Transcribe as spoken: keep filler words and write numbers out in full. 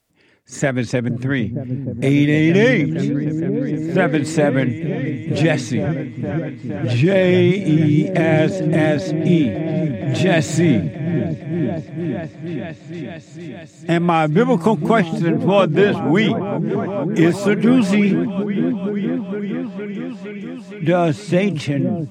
seven seven three, eight eight eight, seven seven, Jesse. J E S S E. Jesse. And my biblical question for this week is seducing. Does Satan